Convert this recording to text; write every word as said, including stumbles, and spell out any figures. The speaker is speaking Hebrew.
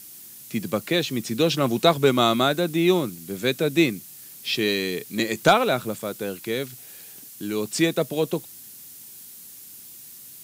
תתבקש מצידו של המבוטח במעמד הדיון, בבית הדין, שנאתר להחלפת ההרכב, להוציא את הפרוטוקול,